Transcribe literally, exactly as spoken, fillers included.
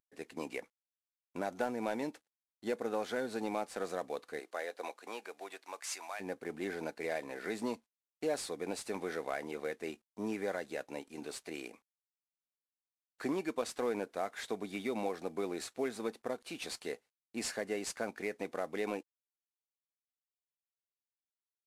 этой книги. На данный момент я продолжаю заниматься разработкой, поэтому книга будет максимально приближена к реальной жизни и особенностям выживания в этой невероятной индустрии. Книга построена так, чтобы ее можно было использовать практически, исходя из конкретной проблемы